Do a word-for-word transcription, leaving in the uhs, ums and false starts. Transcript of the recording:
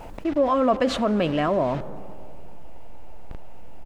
พี่บุ๊กเอารถไปชนมาอีกแล้วเหรอ